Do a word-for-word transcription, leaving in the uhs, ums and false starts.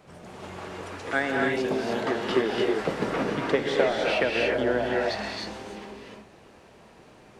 I ain't using your kid. You take a shot and shove it in your ass.